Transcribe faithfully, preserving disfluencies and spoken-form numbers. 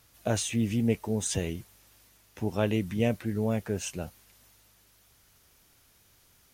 a suivi mes conseils pour aller bien plus loin que cela.